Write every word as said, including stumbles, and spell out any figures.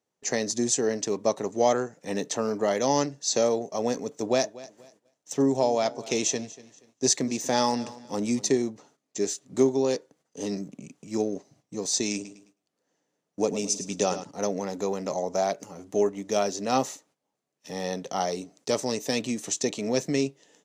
transducer into a bucket of water and it turned right on. So I went with the wet through hole application. This can be found on YouTube. Just Google it and you'll you'll see what needs to be done. I don't want to go into all that. I've bored you guys enough, and I definitely thank you for sticking with me.